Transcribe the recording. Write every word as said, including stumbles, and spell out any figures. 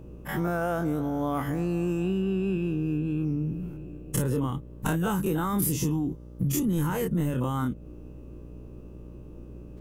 तर्जुमा, अल्लाह के नाम से शुरू जो निहायत मेहरबान